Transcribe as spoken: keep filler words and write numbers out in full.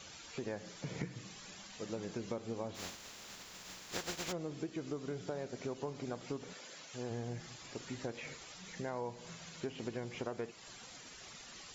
czy nie. Bo dla mnie to jest bardzo ważne. Ja też na zbyciu w dobrym stanie takie oponki naprzód yy, podpisać śmiało. Jeszcze będziemy przerabiać